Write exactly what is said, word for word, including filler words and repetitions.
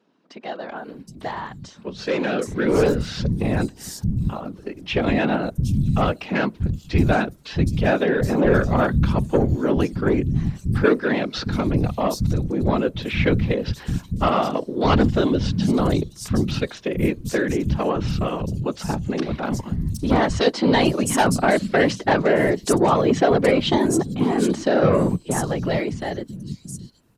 together on that. Well, Xena Ruiz and uh, Joanna uh, Kemp do that together, and there are a couple really great programs coming up that we wanted to showcase. Uh, one of them is tonight from six to eight thirty. Tell us uh, what's happening with that one. Yeah, so tonight we have our first ever Diwali celebration, and so, yeah, like Larry said, it's